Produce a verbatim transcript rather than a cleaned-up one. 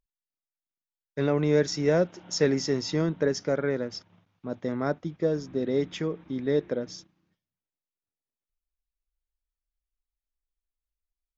En la universidad se licenció en tres carreras: Matemáticas, Derecho y Letras.